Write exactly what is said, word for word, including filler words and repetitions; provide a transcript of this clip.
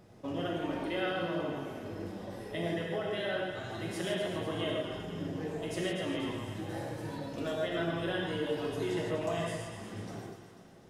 Cuando era criado, en el deporte era excelencia, compañero. Excelencia, amigo. Una pena muy grande de justicia como es.